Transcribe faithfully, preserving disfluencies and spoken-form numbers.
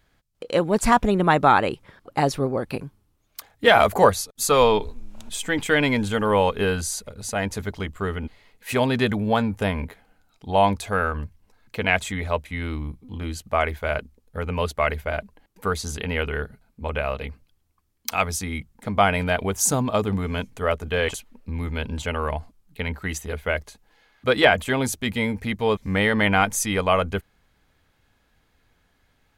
What's happening to my body as we're working? Yeah, of course. So strength training in general is scientifically proven. If you only did one thing long-term, can actually help you lose body fat or the most body fat versus any other modality. Obviously, combining that with some other movement throughout the day, just movement in general, can increase the effect. But yeah, generally speaking, people may or may not see a lot of different